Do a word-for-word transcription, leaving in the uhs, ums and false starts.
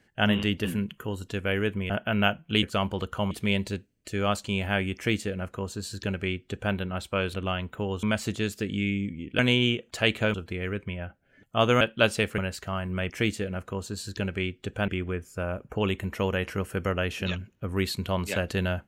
and indeed different causative arrhythmia. And that leads, for example, to comment me into to asking you how you treat it. And of course, this is going to be dependent, I suppose, on the underlying cause. Messages that you only take home of the arrhythmia. Are there, let's say, for this kind, may treat it, and of course, this is going to be dependent with uh, poorly controlled atrial fibrillation yeah. of recent onset yeah. in a